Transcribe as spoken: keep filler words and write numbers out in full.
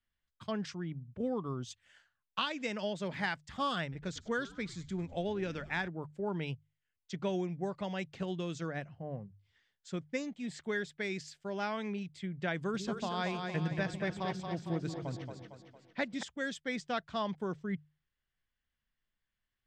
country borders. I then also have time, because Squarespace is doing all the other ad work for me, to go and work on my Killdozer at home. So thank you, Squarespace, for allowing me to diversify, diversify in the best way possible for this country. Head to squarespace dot com for a free